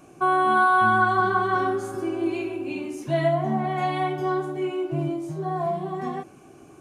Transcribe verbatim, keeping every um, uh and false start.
Stig is väg, stig is väg.